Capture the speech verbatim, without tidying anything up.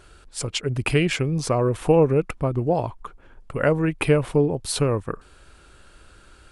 Such indications are afforded by the walk to every careful observer.